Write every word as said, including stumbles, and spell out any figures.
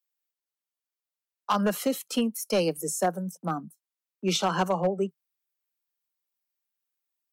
On the fifteenth day of the seventh month you shall have a holy